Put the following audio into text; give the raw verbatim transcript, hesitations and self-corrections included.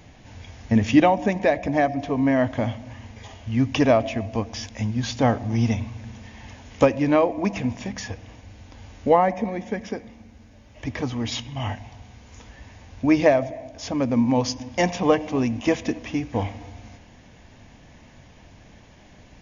And if you don't think that can happen to America, you get out your books and you start reading. But you know, we can fix it. Why can we fix it? Because we're smart. We have some of the most intellectually gifted people